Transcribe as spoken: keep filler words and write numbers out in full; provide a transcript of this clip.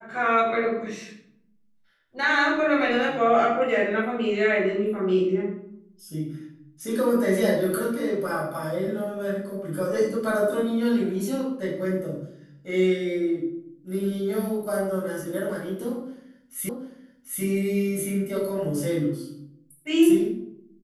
acá, pero pues nada, por lo menos me puedo apoyar en la familia de él y en mi familia. Sí, sí, como te decía, yo creo que para él no va a ser complicado. De- de- para otro niño al inicio, te cuento. eh, Mi niño cuando nació el hermanito, sí sintió como celos, Sí, ¿sí?